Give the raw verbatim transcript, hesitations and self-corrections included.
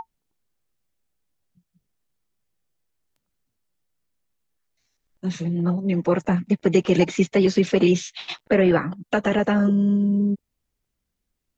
Uf, no me importa. Después de que él exista, yo soy feliz. Pero ahí va. Tataratán.